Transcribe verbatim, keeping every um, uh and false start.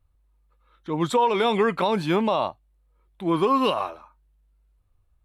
这不少了两根钢筋吗？肚子饿了。